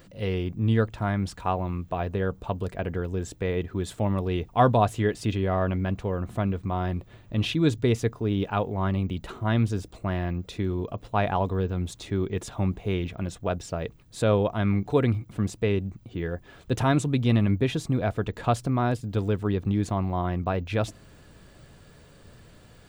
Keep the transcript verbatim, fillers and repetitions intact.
a New York Times column by their public editor, Liz Spade, who is formerly our boss here at C J R and a mentor and a friend of mine. And she was basically outlining the Times' plan to apply algorithms to its homepage on its website. So I'm quoting from Spade here. "The Times will begin an ambitious new effort to customize the delivery of news online by just